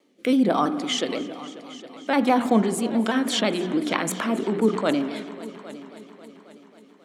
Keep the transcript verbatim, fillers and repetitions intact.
غیر عادی شده و اگر خونریزی اونقدر شدید بود که از پد عبور کنه